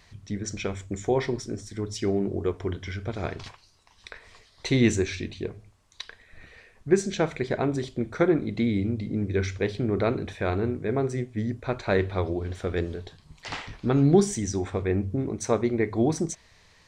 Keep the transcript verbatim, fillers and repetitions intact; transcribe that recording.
die Wissenschaften, Forschungsinstitutionen oder politische Parteien. These steht hier. Wissenschaftliche Ansichten können Ideen, die ihnen widersprechen, nur dann entfernen, wenn man sie wie Parteiparolen verwendet. Man muss sie so verwenden, und zwar wegen der großen